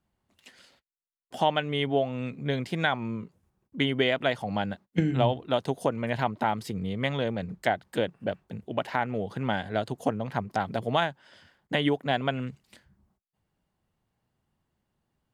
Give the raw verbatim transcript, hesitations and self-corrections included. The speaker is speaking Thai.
พอมันมีวงนึงที่นำมีเวฟอะไรของมันอ่ะแล้วแล้วทุกคนมันก็ทำตามสิ่งนี้แม่งเลยเหมือนกัดเกิดแบบเป็นอุปทานหมู่ขึ้นมาแล้วทุกคนต้องทำตามแต่ผมว่าในยุคนั้นมัน